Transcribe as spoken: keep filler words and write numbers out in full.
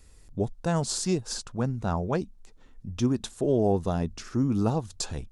What thou seest when thou wake, do it for thy true love take.